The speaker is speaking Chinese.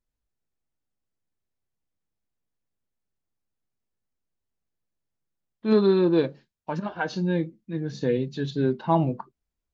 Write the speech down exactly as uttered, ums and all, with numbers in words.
对对对对，好像还是那那个谁，就是汤姆克